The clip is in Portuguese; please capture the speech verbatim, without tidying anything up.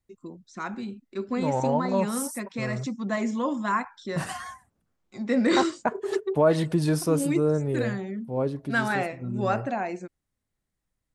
sabe? Eu conheci uma Nossa. Ianca que era tipo da Eslováquia, entendeu? Pode pedir sua Muito cidadania. estranho. Pode pedir Não, sua é, vou cidadania. atrás.